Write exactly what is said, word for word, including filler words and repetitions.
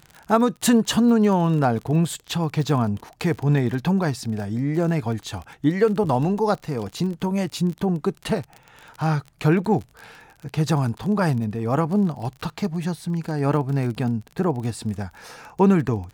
아무튼 첫눈이 오는 날 공수처 개정안 국회 본회의를 통과했습니다. 일 년에 걸쳐 일 년도 넘은 것 같아요. 진통의 진통 끝에 아 결국 개정안 통과했는데 여러분 어떻게 보셨습니까? 여러분의 의견 들어보겠습니다. 오늘도